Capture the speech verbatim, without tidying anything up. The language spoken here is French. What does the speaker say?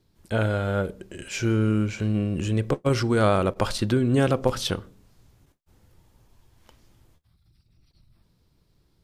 Euh, je, je n- je n'ai pas joué à la partie deux ni à la partie un.